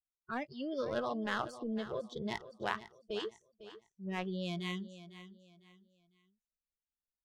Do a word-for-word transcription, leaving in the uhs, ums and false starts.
Aren't you the little mouse who nibbled Jeanette's wax face? Raggedy Ann asked.